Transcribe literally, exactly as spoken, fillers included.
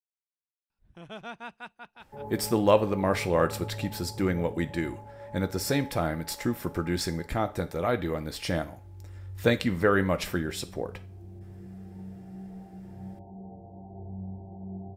It's the love of the martial arts which keeps us doing what we do, and at the same time, it's true for producing the content that I do on this channel. Thank you very much for your support.